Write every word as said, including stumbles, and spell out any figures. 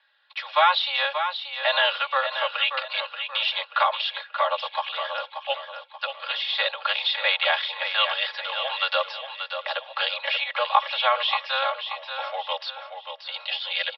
Tjoevazië en een rubberfabriek in Nizhnekamsk, waar dat ook mag liggen. Op de Russische en Oekraïnse media gingen veel berichten de ronde dat ja, de Oekraïners hier dan achter zouden zitten. Bijvoorbeeld, bijvoorbeeld de industriële